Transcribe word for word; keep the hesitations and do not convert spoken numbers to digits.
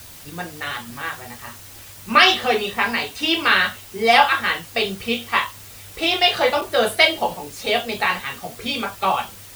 นี่มันนานมากเลยนะคะไม่เคยมีครั้งไหนที่มาแล้วอาหารเป็นพิษค่ะพี่ไม่เคยต้องเจอเส้นผมของเชฟในจานอาหารของพี่มาก่อน